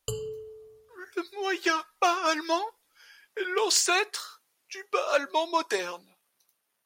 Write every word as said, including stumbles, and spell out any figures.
Le moyen bas allemand est l'ancêtre du bas allemand moderne.